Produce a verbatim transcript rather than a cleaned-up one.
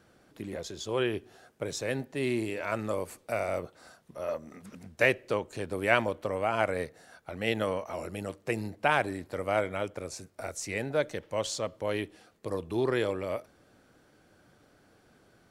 Gli assessori presenti hanno uh, uh, detto che dobbiamo trovare, almeno, o almeno tentare di trovare un'altra azienda che possa poi produrre